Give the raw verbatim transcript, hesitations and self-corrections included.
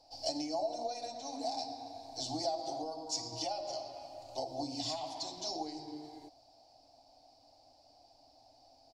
And the only way to do that is we have to work together, but we have to do it